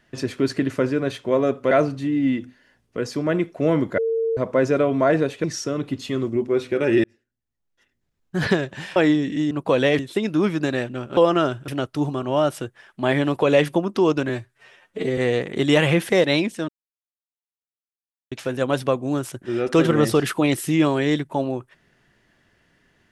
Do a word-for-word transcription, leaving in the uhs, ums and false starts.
Essas coisas que ele fazia na escola, caso de. Parecia um manicômio, cara. O rapaz era o mais, acho que era insano que tinha no grupo, acho que era ele. E, e no colégio, sem dúvida, né? Não só na, na turma nossa, mas no colégio como todo, né? É, ele era referência, que fazia mais bagunça. Todos os Exatamente. professores conheciam ele como